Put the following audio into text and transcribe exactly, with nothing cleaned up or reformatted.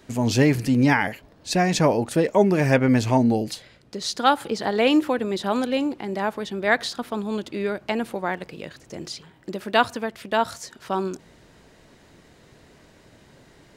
van zeventien jaar. Zij zou ook twee anderen hebben mishandeld. De straf is alleen voor de mishandeling en daarvoor is een werkstraf van honderd uur en een voorwaardelijke jeugddetentie. De verdachte werd verdacht van